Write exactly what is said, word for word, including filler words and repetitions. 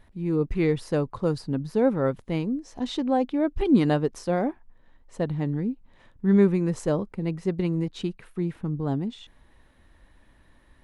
"You appear so close an observer of things, I should like your opinion of it, sir," said Henry, removing the silk and exhibiting the cheek free from blemish.